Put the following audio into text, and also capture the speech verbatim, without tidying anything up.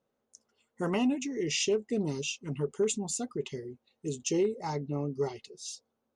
Her manager is Shiv Ganesh and her personal secretary is J. Agnel Grietas.